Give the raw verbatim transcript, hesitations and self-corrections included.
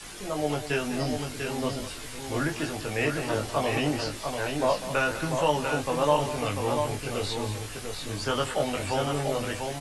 En momenteel niet. Momenteel omdat het moeilijk is om te meten, omdat het anoniem is. Maar bij toeval komt dat wel af en toe naar boven. Ik heb dat zo zelf ondervonden.